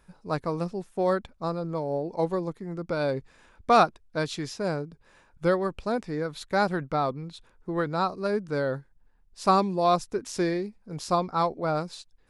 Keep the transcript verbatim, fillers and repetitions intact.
like a little fort on a knoll overlooking the bay, but, as she said, there were plenty of scattered Bowdens who were not laid there, some lost at sea and some out west,